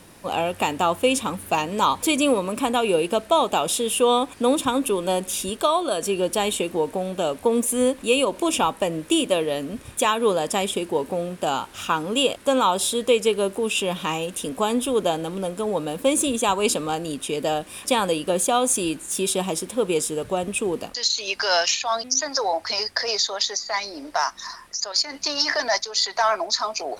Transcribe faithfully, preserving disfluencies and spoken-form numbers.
而感到非常烦恼。最近我们看到有一个报道是说，农场主呢提高了这个摘水果工的工资，也有不少本地的人加入了摘水果工的行列。邓老师对这个故事还挺关注的，能不能跟我们分析一下为什么你觉得这样的一个消息其实还是特别值得关注的？这是一个双，甚至我可以可以说是三赢吧。首先第一个呢，就是当然农场主